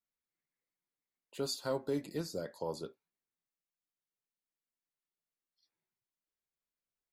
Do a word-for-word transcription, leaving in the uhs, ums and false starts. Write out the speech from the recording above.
Just how big is that closet?